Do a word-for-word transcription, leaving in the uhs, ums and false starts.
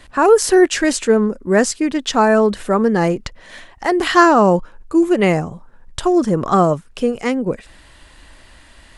how Sir Tristram rescued a child from a knight, and how Gouvernail told him of King Anguish.